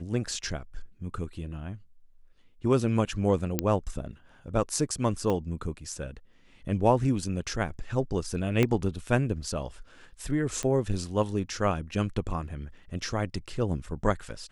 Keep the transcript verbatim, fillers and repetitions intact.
lynx trap, Mukoki and I. He wasn't much more than a whelp then, about six months old, Mukoki said, and while he was in the trap, helpless and unable to defend himself, three or four of his lovely tribe jumped upon him and tried to kill him for breakfast.